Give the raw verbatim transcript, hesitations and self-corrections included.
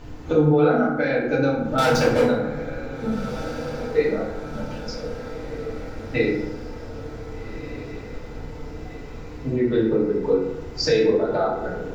तो बोला ना पैर कदम, अच्छा कदम ठीक है ठीक जी बिल्कुल बिल्कुल सही बोला था आपने।